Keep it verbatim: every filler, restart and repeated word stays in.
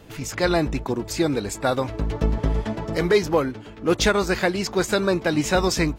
fiscal anticorrupción del estado. En béisbol, los Charros de Jalisco están mentalizados en